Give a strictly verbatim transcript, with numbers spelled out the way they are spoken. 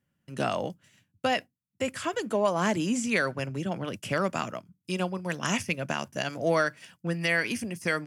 and go, but they come and go a lot easier when we don't really care about them. You know, when we're laughing about them or when they're, even if they're